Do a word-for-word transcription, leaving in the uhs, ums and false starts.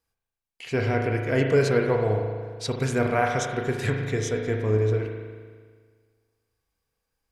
Ajá, creo que ahí puedes saber como sopes de rajas, creo que, te- que, sé que podría saber.